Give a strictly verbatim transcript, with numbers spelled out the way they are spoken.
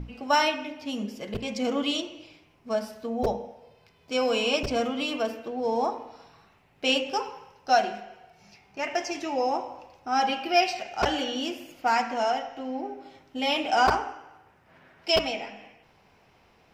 Required things એટલે કે જરૂરી વસ્તુઓ, તેઓએ જરૂરી વસ્તુઓ પેક કરી. ત્યાર પછી જુઓ, request Ali's father two land અ કેમેરા.